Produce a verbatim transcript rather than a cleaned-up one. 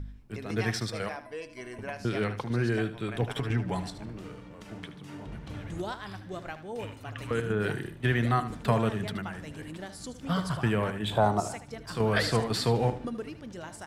Utan det är liksom så här, jag, jag kommer ge doktor Johansson boken. Dua anak buah Prabowo di Partai Gerindra. Grevinnan talade inte med mig. För jag är tjänare. Så, så, så,